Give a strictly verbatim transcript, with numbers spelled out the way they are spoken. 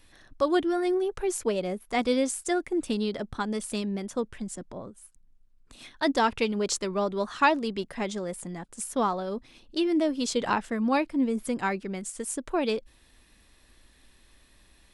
but would willingly persuade us that it is still continued upon the same mental principles. A doctrine which the world will hardly be credulous enough to swallow, even though he should offer more convincing arguments to support it.